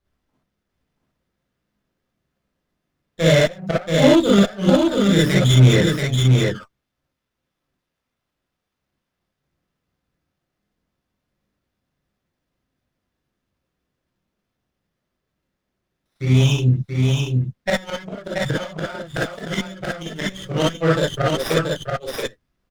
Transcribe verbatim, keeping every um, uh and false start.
É, tudo, né? Tudo sem dinheiro, sem dinheiro. Sim, sim. É uma importância, uma importância para você.